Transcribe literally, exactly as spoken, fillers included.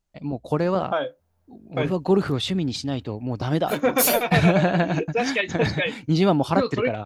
もうこれは、はい。は俺い。はゴルフを趣味にしないともうダメだ。確かに確かに。にじゅうまんも払ってるから。